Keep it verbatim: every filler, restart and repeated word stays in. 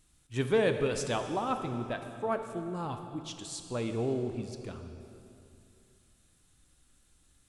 Javert burst out laughing with that frightful laugh which displayed all his gum.